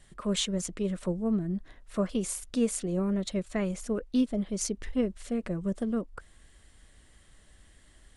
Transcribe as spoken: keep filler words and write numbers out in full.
because she was a beautiful woman, for he scarcely honoured her face or even her superb figure with a look.